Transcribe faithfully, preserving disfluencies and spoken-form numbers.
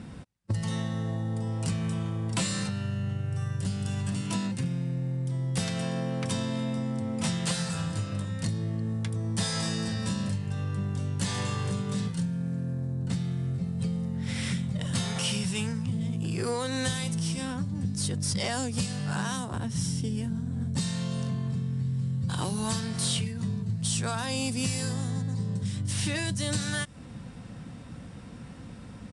To tell you how I feel, I want to drive you through the night.